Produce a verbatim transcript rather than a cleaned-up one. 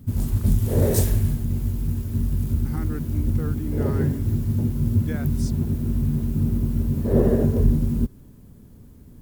one hundred thirty-nine deaths.